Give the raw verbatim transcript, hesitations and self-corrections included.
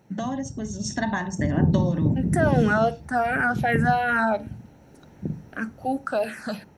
Adoro as coisas, os trabalhos dela, adoro. Então, ela tá, ela faz a a Cuca.